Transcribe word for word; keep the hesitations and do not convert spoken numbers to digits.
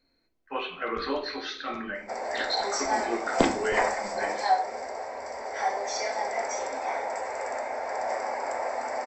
But I was also stumbling, so I couldn't look away from this.